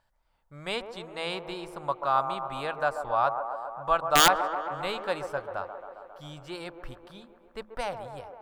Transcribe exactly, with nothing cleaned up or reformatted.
में चेन्नई दी इस मकामी बियर दा सोआद बर्दाश्त नेईं करी सकदा की जे एह् फिक्की ते भैड़ी ऐ।